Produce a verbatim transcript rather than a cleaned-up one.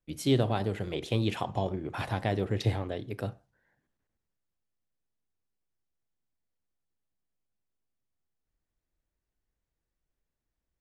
雨季的话，就是每天一场暴雨吧，大概就是这样的一个。